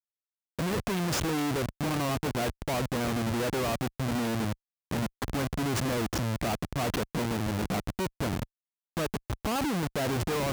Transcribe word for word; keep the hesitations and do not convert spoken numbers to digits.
And then famously, the one author got bogged down and the other author came in and, and went through his notes and got the project going and we got the book done. But the problem with that is there are